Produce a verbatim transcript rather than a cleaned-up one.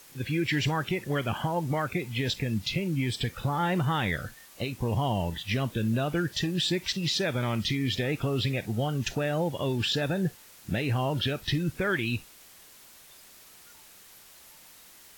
The futures market, where the hog market just continues to climb higher. April hogs jumped another two sixty-seven on Tuesday, closing at one twelve oh seven. May hogs up two thirty.